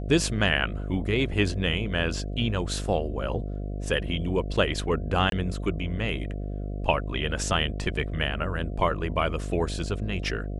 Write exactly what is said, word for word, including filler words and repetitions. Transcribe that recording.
This man, who gave his name as Enos Falwell, said he knew a place where diamonds could be made, partly in a scientific manner and partly by the forces of nature.